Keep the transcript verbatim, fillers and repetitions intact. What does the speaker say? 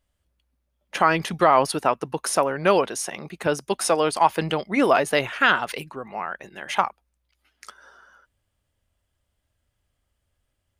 trying to browse without the bookseller noticing, because booksellers often don't realize they have a grimoire in their shop.